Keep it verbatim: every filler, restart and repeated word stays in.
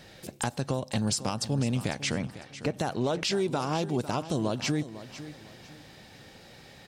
ethical, and responsible manufacturing. Get that luxury vibe without the luxury.